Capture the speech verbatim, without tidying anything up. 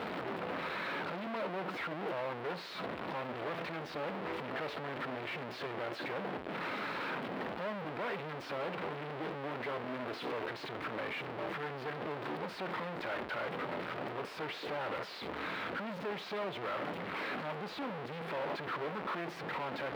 Now you might look through all of this on the left-hand side for your customer information and say that's good. On the right-hand side, we're going to get more job members-focused information. For example, what's their contact type? What's their status? Who's their sales rep? Now, this will default to whoever creates the contact